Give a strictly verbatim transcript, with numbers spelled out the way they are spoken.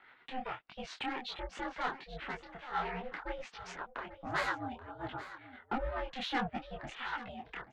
Do that, he stretched himself out in front of the fire and placed himself by me, howling a little, only to show that he was happy and content.